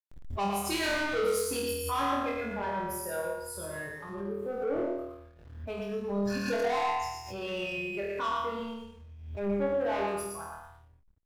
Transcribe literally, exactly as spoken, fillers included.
But still, if seats aren't given by themselves, so I'm going to go for a walk, and you want to get out and get coffee, and we'll put it out into